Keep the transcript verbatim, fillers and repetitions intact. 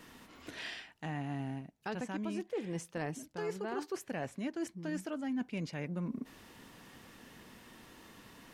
E, Ale czasami, taki pozytywny stres, to prawda? jest po prostu stres, nie? To jest, to jest rodzaj napięcia, jakby